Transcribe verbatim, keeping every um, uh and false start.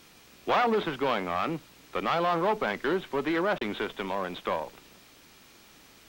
While this is going on, the nylon rope anchors for the arresting system are installed.